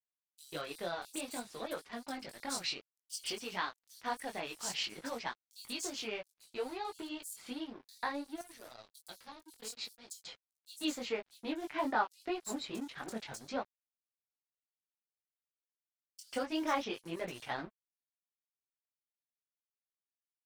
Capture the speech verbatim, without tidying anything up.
有一个面向所有参观者的告示，实际上它刻在一块石头上，意思是 You will be seeing unusual accomplishment， 意思是您会看到非同寻常的成就。重新开始您的旅程。